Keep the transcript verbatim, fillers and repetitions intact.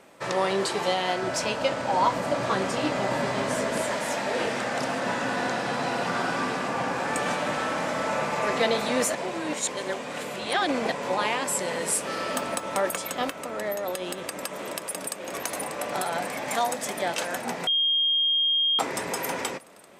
I'm going to then take it off the punty, hopefully successfully. We're going to use the Fion glasses are temporarily uh, held together.